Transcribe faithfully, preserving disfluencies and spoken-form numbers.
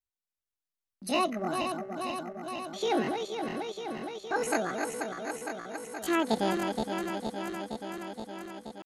Jaguar, human, ocelot, targeted.